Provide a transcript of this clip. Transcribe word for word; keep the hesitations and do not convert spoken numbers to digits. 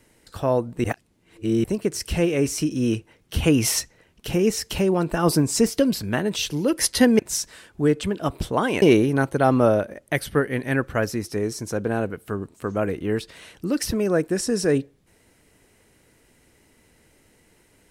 called the, I think it's K A C E, Case, Case K one thousand Systems Managed Looks to Me, which appliance, not that I'm a expert in enterprise these days since I've been out of it for, for about eight years, looks to me like this is a